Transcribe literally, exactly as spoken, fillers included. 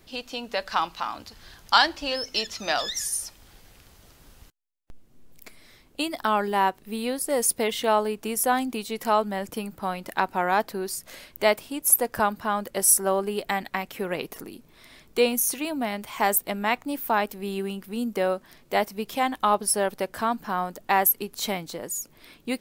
heating the compound until it melts. In our lab, we use a specially designed digital melting point apparatus that heats the compound slowly and accurately. The instrument has a magnified viewing window that we can observe the compound as it changes. You